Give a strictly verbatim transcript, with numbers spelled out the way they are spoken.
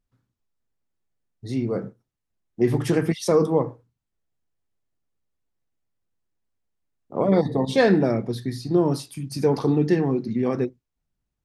Dis, ouais. Mais il faut que tu réfléchisses à haute voix. Ah ouais, ouais, t'enchaînes là, parce que sinon, si tu si es en train de noter, il y aura des.